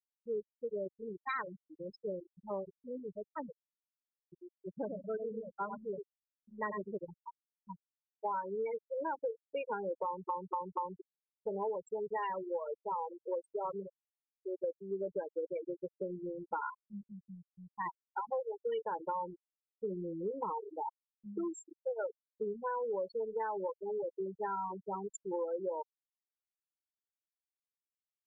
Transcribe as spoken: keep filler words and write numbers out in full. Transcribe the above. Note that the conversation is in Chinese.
是这个比你大了几多岁，然后其实你会看得也会很多人有帮助，那就特别好。哇，应该真的会非常有帮帮帮帮助。可能我现在我想我需要面对的第一个转折点就是婚姻吧，嗯嗯嗯嗯，然后我会感到挺迷茫的，嗯、就是你看我现在我跟我对象相处了有